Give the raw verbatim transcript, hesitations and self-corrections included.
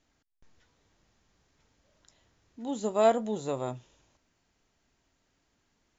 бузова арбузова